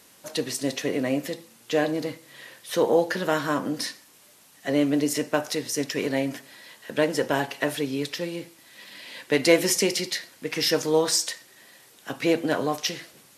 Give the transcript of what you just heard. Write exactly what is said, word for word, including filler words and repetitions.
It was the twenty-ninth of January, so all kind of that happened. And then when his birthday was the twenty-ninth, it brings it back every year to you. But devastated because you've lost a parent that loved you.